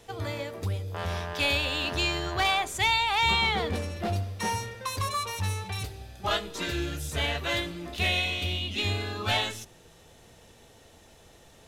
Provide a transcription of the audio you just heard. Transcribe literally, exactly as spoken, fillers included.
Live with K U S N. one two seven K U S N.